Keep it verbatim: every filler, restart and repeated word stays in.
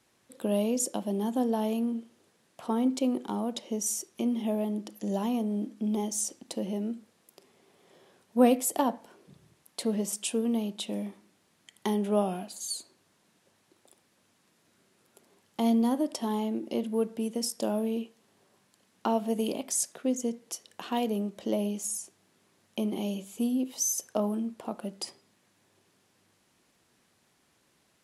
grace of another lion pointing out his inherent lionness to him, wakes up to his true nature and roars. Another time it would be the story of the exquisite hiding place in a thief's own pocket.